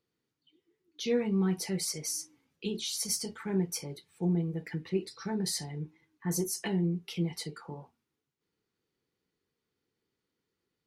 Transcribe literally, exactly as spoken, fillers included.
During mitosis, each sister chromatid forming the complete chromosome has its own kinetochore.